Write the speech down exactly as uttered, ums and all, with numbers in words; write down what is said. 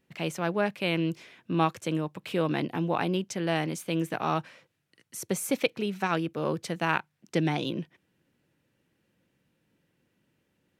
Okay, so I work in marketing or procurement, and what I need to learn is things that are specifically valuable to that domain.